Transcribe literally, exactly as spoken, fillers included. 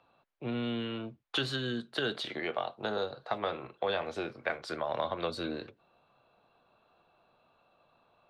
嗯，就是这几个月吧，那个他们我养的是两只猫，然后他们都是